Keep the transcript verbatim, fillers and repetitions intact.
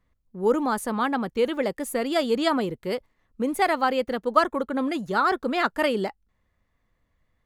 ஒரு மாசமா நம்ம தெரு விளக்கு சரியா எரியாம இருக்கு. மின்சார வாரியத்துல புகார் குடுக்கணும்னு யாருக்குமே அக்கறை இல்ல.